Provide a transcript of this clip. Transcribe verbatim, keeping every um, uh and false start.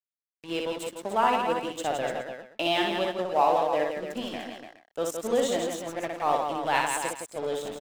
be able to collide with each other and with the wall of their container. Those collisions we're going to call elastic collisions.